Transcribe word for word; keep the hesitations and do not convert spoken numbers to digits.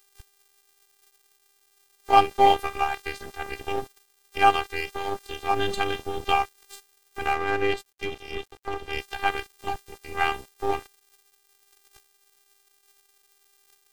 One-fourth of life is intelligible, the other three-fourths is unintelligible darkness, and our earliest duty is to cultivate the habit of not looking round the corner.